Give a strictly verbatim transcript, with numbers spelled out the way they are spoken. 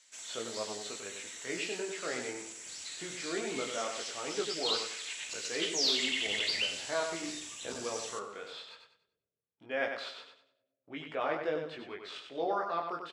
certain levels of education and training to dream about the kind of work that they believe will make them happy and well-purposed. Next, we guide them to explore opportunities